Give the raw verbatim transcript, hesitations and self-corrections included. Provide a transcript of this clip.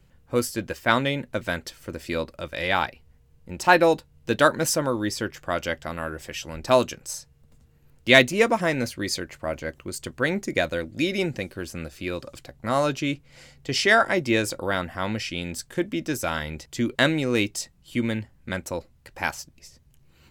hosted the founding event for the field of A I, entitled the Dartmouth Summer Research Project on Artificial Intelligence. The idea behind this research project was to bring together leading thinkers in the field of technology to share ideas around how machines could be designed to emulate human mental capacities.